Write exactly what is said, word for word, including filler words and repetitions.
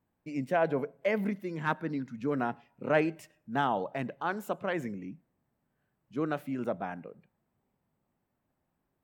in charge of everything happening to Jonah right now. And unsurprisingly, Jonah feels abandoned.